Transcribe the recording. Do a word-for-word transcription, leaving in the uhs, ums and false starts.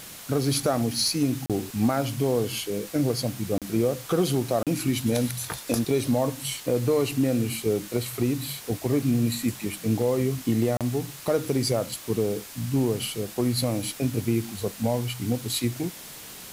registramos cinco mais dois em relação ao período anterior, que resultaram, infelizmente, em três mortos, dois menos três feridos, ocorridos nos municípios de Ngoio e Ilhambo, caracterizados por duas colisões entre veículos automóveis e motociclos,